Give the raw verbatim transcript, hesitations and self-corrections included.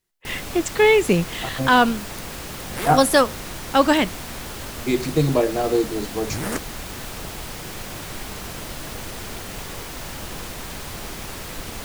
It's crazy. I think Um, well, now so Oh, go ahead. if you think about it now, there there's virtual